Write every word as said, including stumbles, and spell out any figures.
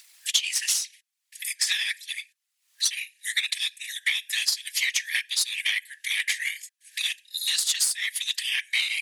of Jesus. Exactly. So we're going to talk more about this in a future episode of Anchored by Truth. But let's just say for the time being,